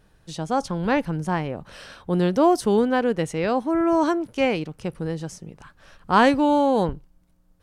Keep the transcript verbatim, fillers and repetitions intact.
주셔서 정말 감사해요. 오늘도 좋은 하루 되세요. 홀로 함께 이렇게 보내주셨습니다. 아이고